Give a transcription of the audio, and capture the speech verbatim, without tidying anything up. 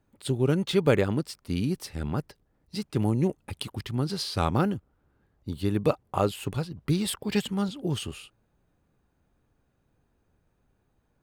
ژوٗرن چھےٚ بڑیمٕژ تیٖژ ہمت ز تمو نیوٗ اکہ کٹھِ منزٕ سامانہٕ ییٚلہ بہٕ از صبحس بیٚیس کٹھس منٛز اوسُس۔